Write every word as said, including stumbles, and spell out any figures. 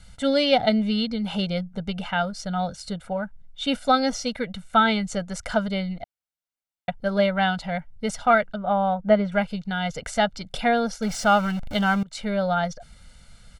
Julia envied and hated the big house and all it stood for. She flung a secret defiance at this coveted that lay around her, this heart of all that is recognized, accepted, carelessly sovereign in our materialized.